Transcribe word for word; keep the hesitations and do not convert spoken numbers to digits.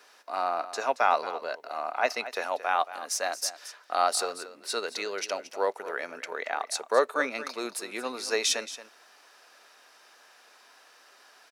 uh, to help out a little bit. Uh, I think to help out in a sense, uh, so that, so that dealers don't broker their inventory out. So brokering includes the utilization